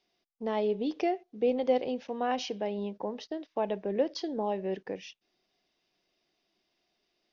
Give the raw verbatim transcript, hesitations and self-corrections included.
Nije wike binne der ynformaasjebijeenkomsten foar de belutsen meiwurkers.